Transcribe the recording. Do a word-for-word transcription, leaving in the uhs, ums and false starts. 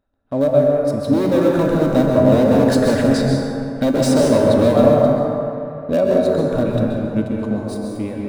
However, since we never complete that on all the excursions, and the solo was well out, there was competitive rhythm class fear.